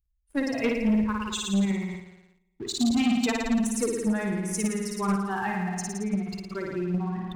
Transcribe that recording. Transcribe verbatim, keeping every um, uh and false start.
Fredda opened the package from the room, which contained a Japanese silk kimono similar to one of their own that her roommate had greatly admired.